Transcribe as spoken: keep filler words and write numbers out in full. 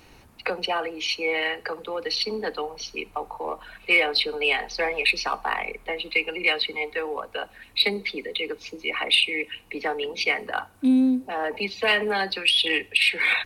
更加了一些更多的新的东西，包括力量训练。虽然也是小白，但是这个力量训练对我的身体的这个刺激还是比较明显的。嗯，呃，第三呢，就是是